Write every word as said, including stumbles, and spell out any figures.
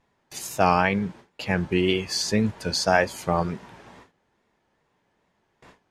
Thine can be synthesized from